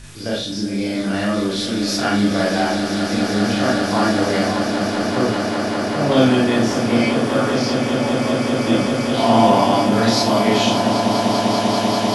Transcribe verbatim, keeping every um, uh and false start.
possessions in the game, and I know it was sort of stymied by that, and I think they were trying to find a way out. Limited in some games, oh, very sluggish.